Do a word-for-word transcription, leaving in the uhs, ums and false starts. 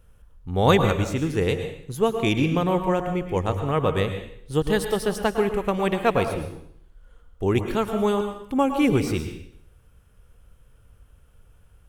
মই ভাবিছিলো যে যোৱা কেইদিনমানৰ পৰা তুমি পঢ়া-শুনাৰ বাবে যথেষ্ট চেষ্টা কৰি থকা মই দেখা পাইছো। পৰীক্ষাৰ সময়ত তোমাৰ কি হৈছিল?